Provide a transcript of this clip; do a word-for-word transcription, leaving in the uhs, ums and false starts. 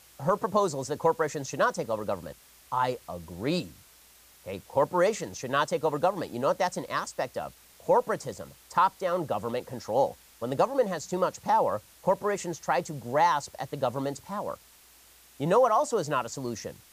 her proposal is that corporations should not take over government. I agree. Okay, corporations should not take over government. You know what that's an aspect of? Corporatism, top-down government control. When the government has too much power, corporations try to grasp at the government's power. You know what also is not a solution?